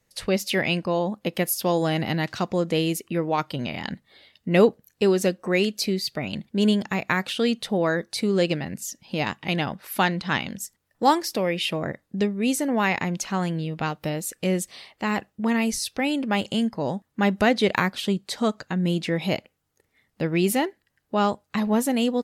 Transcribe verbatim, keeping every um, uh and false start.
twist your ankle, it gets swollen, and in a couple of days, you're walking again. Nope. It was a grade two sprain, meaning I actually tore two ligaments. Yeah, I know. Fun times. Long story short, the reason why I'm telling you about this is that when I sprained my ankle, my budget actually took a major hit. The reason? Well, I wasn't able